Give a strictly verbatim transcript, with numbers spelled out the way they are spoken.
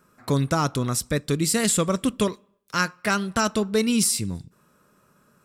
raccontato un aspetto di sé e soprattutto ha cantato benissimo.